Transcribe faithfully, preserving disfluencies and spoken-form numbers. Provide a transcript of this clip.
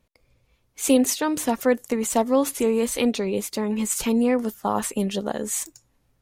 Sandstrom suffered through several serious injuries during his tenure with Los Angeles.